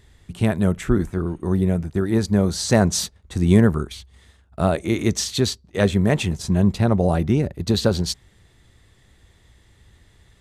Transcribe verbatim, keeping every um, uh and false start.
We can't know truth, or, or you know, that there is no sense to the universe. Uh, it, it's just, as you mentioned, it's an untenable idea. It just doesn't